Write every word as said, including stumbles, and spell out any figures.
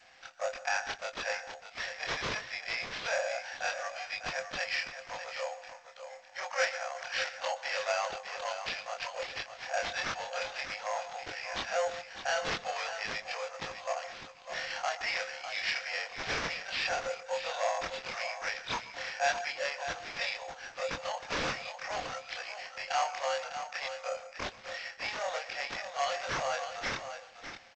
but at the table. This is simply being fair and removing temptation from the dog. Your greyhound should not be allowed to put on too much weight, as this will only be harmful to his health and spoil his enjoyment of life. Ideally, you should be able to see the shadow of the last three ribs, and be able to feel, but not see prominently, the outline of the pin bone. These are located either side of the